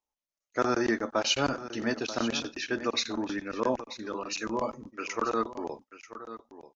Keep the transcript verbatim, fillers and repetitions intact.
Cada dia que passa, Quimet està més satisfet del seu ordinador i de la seua impressora de color.